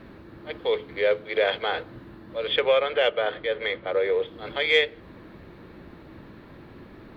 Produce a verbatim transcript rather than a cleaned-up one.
و کحلی بی‌رحمت. بارش باران در برخی از محورهای استان‌های